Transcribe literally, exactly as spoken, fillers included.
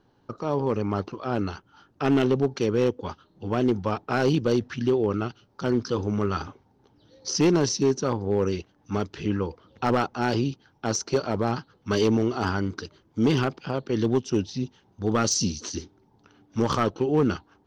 Ka hore matlo ana a na le bokebekwa hobane baahi ba iphile ona ka ntle ho molao. Sena se etsa hore maphelo a baahi a ske a ba maemong a hantle, mme hape hape le botsotsi bo ba sitse. Mokgatlo ona